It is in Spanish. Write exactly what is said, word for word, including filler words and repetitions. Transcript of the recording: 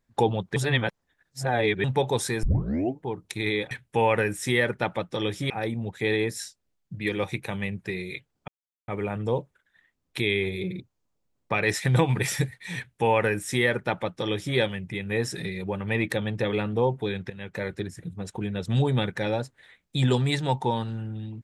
como te animales, o sea, eh, un poco sesgo porque por cierta patología hay mujeres biológicamente hablando que parecen hombres por cierta patología, ¿me entiendes? Eh, bueno, médicamente hablando, pueden tener características masculinas muy marcadas y lo mismo con